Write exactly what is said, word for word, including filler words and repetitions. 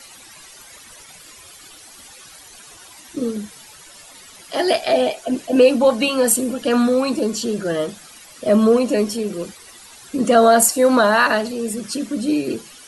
Hum. Ela é, é, é meio bobinho, assim, porque é muito antigo, né? É muito antigo. Então, as filmagens, o tipo de,